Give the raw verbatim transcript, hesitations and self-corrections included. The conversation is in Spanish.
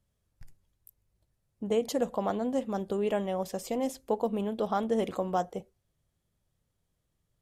De hecho los comandantes mantuvieron negociaciones pocos minutos antes del combate.